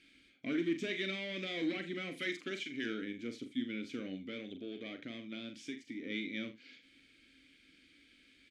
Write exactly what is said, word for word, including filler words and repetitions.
I'm going to be taking on uh, Rocky Mount Faith Christian here in just a few minutes here on bet on the bull dot com, nine sixty A M